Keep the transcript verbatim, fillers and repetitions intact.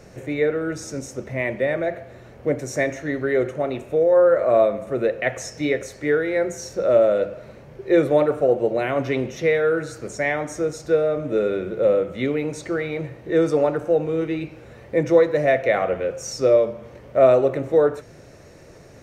Theaters since the pandemic. Went to Century Rio twenty-four um, for the X D experience. Uh, it was wonderful. The lounging chairs, the sound system, the uh, viewing screen. It was a wonderful movie. Enjoyed the heck out of it. So uh, looking forward to